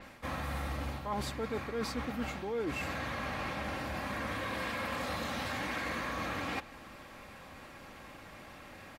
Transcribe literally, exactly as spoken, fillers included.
Carro cinquenta e três, cinco vinte e dois.